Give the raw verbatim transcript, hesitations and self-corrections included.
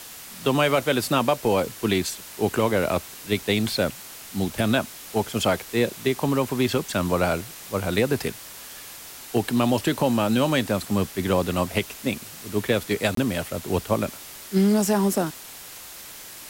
de har ju varit väldigt snabba på polis och åklagare att rikta in sig mot henne. Och som sagt, det, det kommer de få visa upp sen vad det, här, vad det här leder till. Och man måste ju komma, nu har man inte ens kommit upp i graden av häktning. Och då krävs det ju ännu mer för att åtala henne. Mm, vad säger Hansa?